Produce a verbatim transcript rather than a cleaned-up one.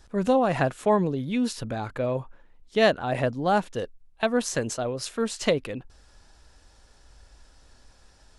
For though I had formerly used tobacco, yet I had left it ever since I was first taken.